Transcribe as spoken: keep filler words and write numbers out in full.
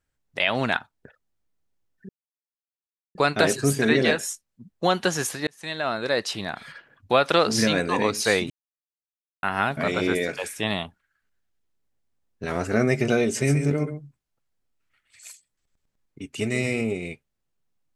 De una. A ver, ¿Cuántas socio, dígame. estrellas, cuántas estrellas tiene la bandera de China? ¿Cuatro, Uy, la cinco bandera o de seis? Chile. Ajá, A ¿cuántas ver, estrellas tiene? la más grande que es la del centro. Y tiene